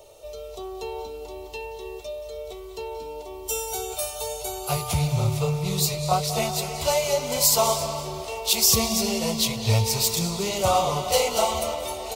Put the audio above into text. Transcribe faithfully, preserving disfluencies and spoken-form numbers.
I dream of a music box dancer playing this song. She sings it and she dances to it all day long.